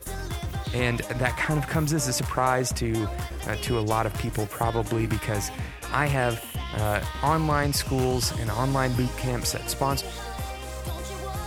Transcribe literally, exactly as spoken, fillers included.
And that kind of comes as a surprise to uh, to a lot of people, probably because I have uh, online schools and online boot camps that sponsor